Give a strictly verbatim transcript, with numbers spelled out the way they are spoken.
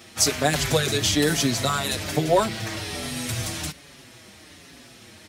It's in match play this year. She's nine and four.